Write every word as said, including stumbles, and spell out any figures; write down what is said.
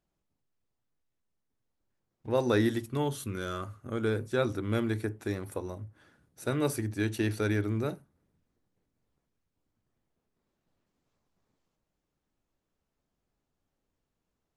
Vallahi iyilik ne olsun ya. Öyle geldim memleketteyim falan. Sen nasıl gidiyor? Keyifler yerinde?